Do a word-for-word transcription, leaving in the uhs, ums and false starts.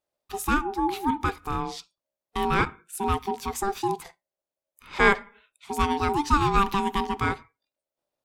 Tout ça touche pour le partage. Et là, c'est la culture sans filtre. Ah, je vous avais bien dit que j'allais voir le cas quelque part.